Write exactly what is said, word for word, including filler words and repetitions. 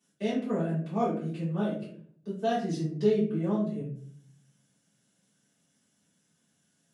Emperor and Pope he can make, but that is indeed beyond him.